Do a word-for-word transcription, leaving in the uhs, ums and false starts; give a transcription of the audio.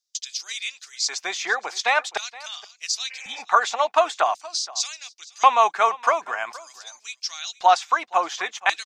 Rate increases this year with Stamps dot com. It's like an personal post office. Sign up with promo code PROGRAM for a four-week trial plus free postage and a